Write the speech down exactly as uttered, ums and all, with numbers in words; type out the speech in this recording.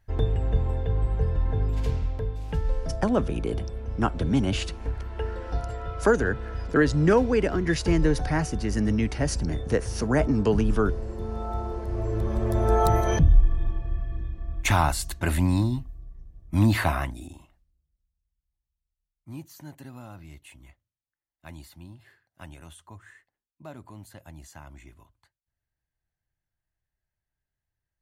It's elevated, not diminished. Further, there is no way to understand those passages in the New Testament that threaten believer. Část první. Míchání. Nic netrvá věčně. Ani smích, ani rozkoš, ba dokonce ani sám život.